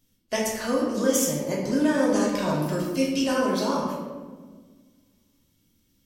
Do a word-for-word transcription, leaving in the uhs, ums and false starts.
That's code LISTEN at Blue Nile dot com for fifty dollars off.